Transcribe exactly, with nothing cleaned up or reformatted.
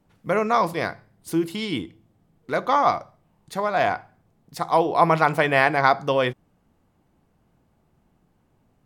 แมคโดนัลด์เนี่ยซื้อที่แล้วก็ใช่ว่าอะไรอ่ะเอาเอามารันไฟแนนซ์นะครับโดย